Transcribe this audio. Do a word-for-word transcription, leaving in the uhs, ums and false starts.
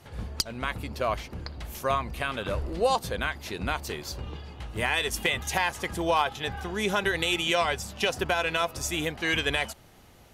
And McIntosh from Canada. What an action that is. Yeah, it is fantastic to watch, and at three hundred eighty yards, just about enough to see him through to the next.